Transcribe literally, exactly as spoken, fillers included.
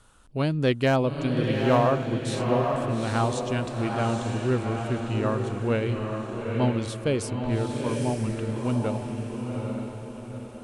When they galloped into the yard, which sloped from the house gently down to the river fifty yards away, Mona's face appeared for a moment in the window.